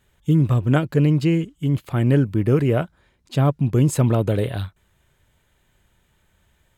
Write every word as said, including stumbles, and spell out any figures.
ᱤᱧ ᱵᱷᱟᱵᱽᱱᱟᱜ ᱠᱟᱹᱱᱟᱹᱧ ᱡᱮ ᱤᱧ ᱯᱷᱟᱭᱱᱟᱞ ᱵᱤᱰᱟᱹᱣ ᱨᱮᱭᱟᱜ ᱪᱟᱯ ᱵᱟᱹᱧ ᱥᱟᱢᱲᱟᱣ ᱫᱟᱲᱮᱭᱟᱜᱼᱟ ᱾